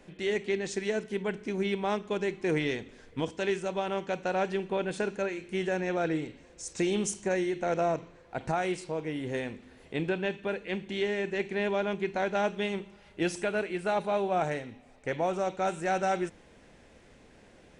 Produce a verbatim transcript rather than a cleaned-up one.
T A की नशरियात की बढ़ती हुई मांग को देखते हुए मुख्तलिफ ज़बानों का तराजुम को नशर की जाने वाली स्ट्रीम्स का ये तादाद अट्ठाईस हो गई है। इंटरनेट पर एम टी ए देखने वालों की तादाद में इस कदर इजाफा हुआ है कि बहुत ज़्यादा